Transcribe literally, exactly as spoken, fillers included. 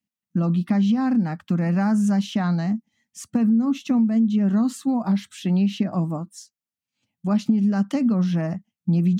Logika ziarna, które raz zasiane, z pewnością będzie rosło, aż przyniesie owoc. Właśnie dlatego, że nie widzimy